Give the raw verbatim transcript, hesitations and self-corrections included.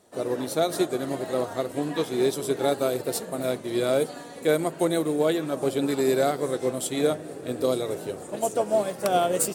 Carbonizarse y tenemos que trabajar juntos y de eso se trata esta semana de actividades que además pone a Uruguay en una posición de liderazgo reconocida en toda la región. ¿Cómo tomó esta decisión?